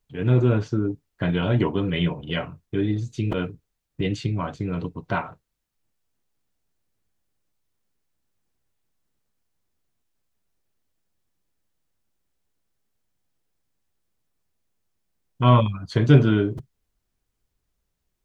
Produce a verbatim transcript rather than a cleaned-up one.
觉得那个真的是感觉好像有跟没有一样，尤其是金额年轻嘛，金额都不大。那前阵子